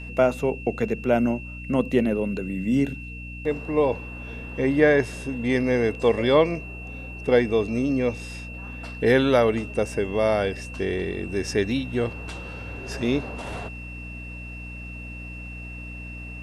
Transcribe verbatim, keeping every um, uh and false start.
paso o que de plano no tiene dónde vivir. Por ejemplo, ella es, viene de Torreón, trae dos niños, él ahorita se va este, de Cerillo, ¿sí?